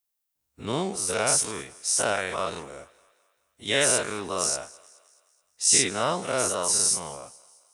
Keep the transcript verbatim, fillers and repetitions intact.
Ну, здравствуй, старая подруга. Я закрыл глаза. Сигнал раздался снова.